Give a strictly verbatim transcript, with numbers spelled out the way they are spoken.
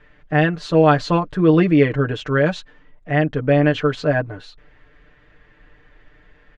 and so I sought to alleviate her distress and to banish her sadness.